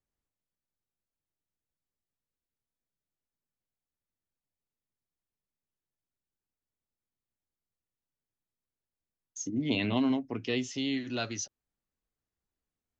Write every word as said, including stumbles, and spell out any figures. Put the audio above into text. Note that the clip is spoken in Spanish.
Sí, no, no, no, porque ahí sí la visa